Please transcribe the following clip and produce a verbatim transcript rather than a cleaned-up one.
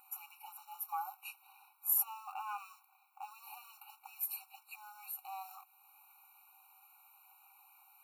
because it is March. So um, I went ahead and put these two pictures and